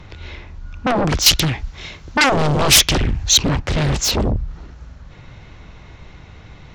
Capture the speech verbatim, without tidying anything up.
Мультики, мимимишки смотреть.